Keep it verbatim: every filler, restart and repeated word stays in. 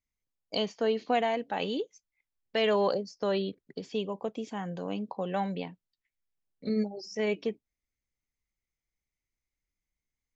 Estoy fuera del país, pero estoy, sigo cotizando en Colombia. No sé qué.